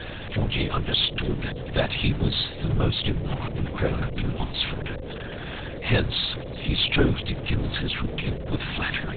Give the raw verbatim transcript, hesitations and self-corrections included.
for he understood that he was the most important grown-up in Oxford. Hence, he strove to gild his rebuke with flattery.